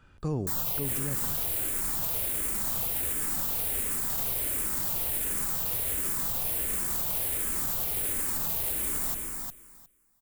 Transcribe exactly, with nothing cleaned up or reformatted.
Go. Go directly.